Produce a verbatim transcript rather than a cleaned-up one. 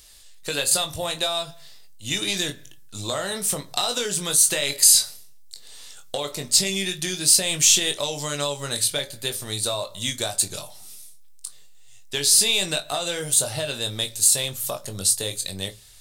Because at some point, dog, you either learn from others' mistakes or continue to do the same shit over and over and expect a different result. You got to go. They're seeing the others ahead of them make the same fucking mistakes, and they're